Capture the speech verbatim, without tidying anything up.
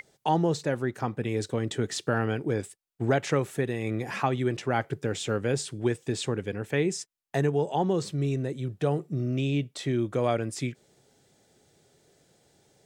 almost every company is going to experiment with retrofitting how you interact with their service with this sort of interface. And it will almost mean that you don't need to go out and seek